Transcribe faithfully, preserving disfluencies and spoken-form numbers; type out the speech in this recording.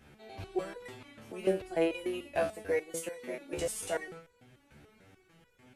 work. We didn't play any of the greatest record. We just started